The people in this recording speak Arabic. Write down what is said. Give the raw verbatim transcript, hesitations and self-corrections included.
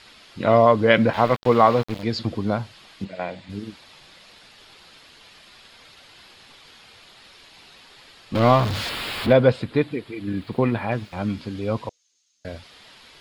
اه بي- بيحرك كل عضلة في الجسم كلها. ده جميل. اه لا بس بتفرق في, ال- في كل حاجة يا عم، في اللياقة